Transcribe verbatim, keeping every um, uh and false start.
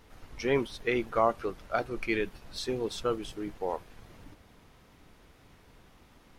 James A. Garfield advocated civil service reform.